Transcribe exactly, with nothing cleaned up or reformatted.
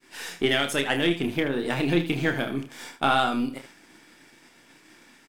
You know, it's like, I know you can hear, I know you can hear him. Um,